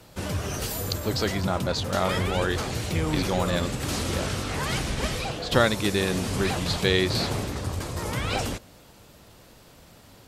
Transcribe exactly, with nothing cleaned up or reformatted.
Looks like he's not messing around anymore. He, he's going in. Yeah. He's trying to get in Ricky's face.